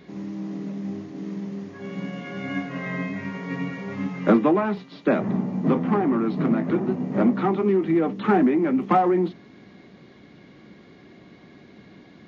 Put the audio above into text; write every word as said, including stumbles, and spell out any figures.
As the last step, the primer is connected and continuity of timing and firing